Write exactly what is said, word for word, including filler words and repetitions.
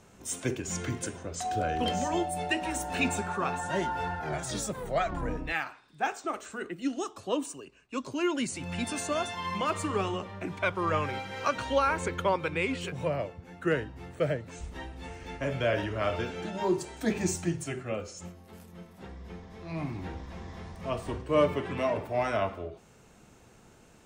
Thickest pizza crust, please. The world's thickest pizza crust. Hey, that's just a flatbread. Nah, that's not true. If you look closely, you'll clearly see pizza sauce, mozzarella, and pepperoni. A classic combination. Wow, great, thanks. And there you have it, the world's thickest pizza crust. Mmm, that's the perfect amount of pineapple.